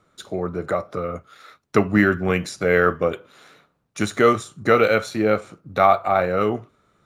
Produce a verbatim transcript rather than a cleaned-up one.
Discord. They've got the the weird links there, but just go go to F C F dot I O